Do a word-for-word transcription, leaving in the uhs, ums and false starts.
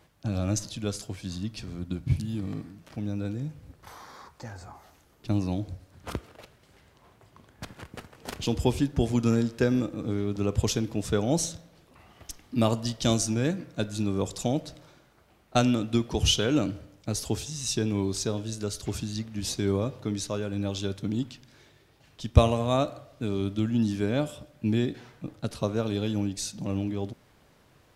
À l'Institut d'astrophysique euh, depuis euh, combien d'années? quinze ans. quinze ans. J'en profite pour vous donner le thème euh, de la prochaine conférence. Mardi quinze mai à dix-neuf heures trente, Anne de Courchel, astrophysicienne au service d'astrophysique du C E A, Commissariat à l'énergie atomique, qui parlera euh, de l'univers, mais à travers les rayons X dans la longueur d'onde.